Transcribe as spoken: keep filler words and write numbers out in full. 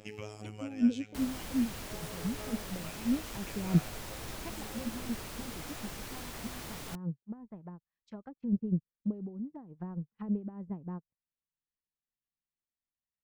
Il va de mariage. ba giải bạc cho các chương trình, mười bốn giải vàng, hai mươi ba giải bạc.